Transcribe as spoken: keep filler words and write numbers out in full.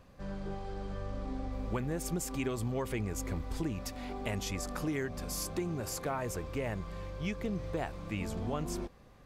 When this mosquito's morphing is complete and she's cleared to sting the skies again, you can bet these once